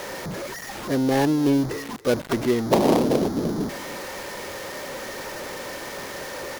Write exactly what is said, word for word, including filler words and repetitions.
A man needs but begin.